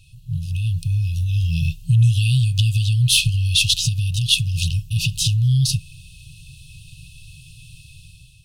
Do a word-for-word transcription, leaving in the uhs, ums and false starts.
Voilà un peu avoir une oreille bienveillante sur, sur ce qu'ils avaient à dire sur leur ville. Effectivement, c'est